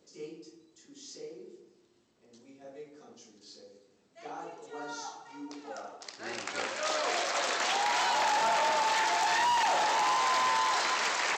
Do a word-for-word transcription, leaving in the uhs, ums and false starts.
state to save, and we have a country to save. God bless you all. Thank you.